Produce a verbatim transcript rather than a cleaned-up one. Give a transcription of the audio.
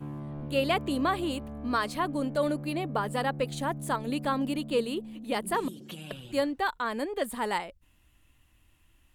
गेल्या तिमाहीत माझ्या गुंतवणुकीने बाजारापेक्षा चांगली कामगिरी केली याचा मला अत्यंत आनंद झालाय.